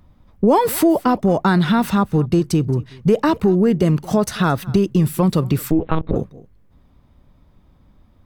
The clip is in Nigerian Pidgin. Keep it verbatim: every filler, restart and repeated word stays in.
One full apple and half apple dey table. The apple wey dem cut half dey in front of the full apple.